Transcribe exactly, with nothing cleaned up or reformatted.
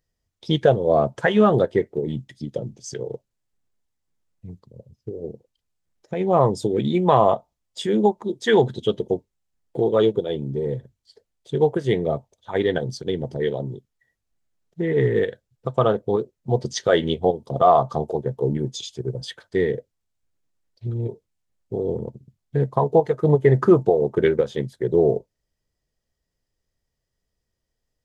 聞いたのは、台湾が結構いいって聞いたんですよ。なんか、そう。台湾、そう、今、中国、中国とちょっと国交が良くないんで、中国人が入れないんですよね、今、台湾に。で、だから、こう、もっと近い日本から観光客を誘致してるらしくて、で、そうで、観光客向けにクーポンをくれるらしいんですけど、